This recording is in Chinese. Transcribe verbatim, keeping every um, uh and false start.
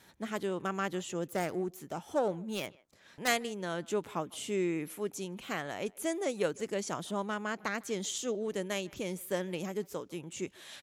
那他就妈妈就说在屋子的后面。奈丽呢就跑去附近看了，哎，真的有这个小时候妈妈搭建树屋的那一片森林，他就走进去，